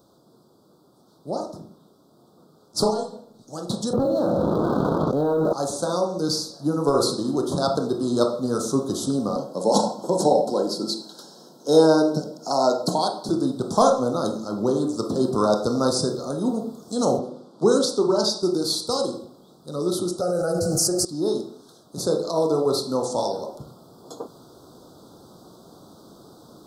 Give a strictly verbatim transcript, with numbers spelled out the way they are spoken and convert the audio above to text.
What? So I went to Japan, and I found this university, which happened to be up near Fukushima, of all, of all places, and uh, talked to the department. I, I waved the paper at them, and I said, are you, you know, where's the rest of this study? You know, this was done in nineteen sixty-eight. He said, oh, there was no follow-up.